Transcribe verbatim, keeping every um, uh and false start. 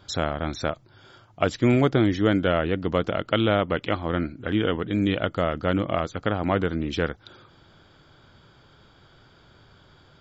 sa ransa. A cikin watan Juwan da ya gabata akalla bakin hauren ɗari da arba'in ne aka gano a tsakar hamadar Nijar.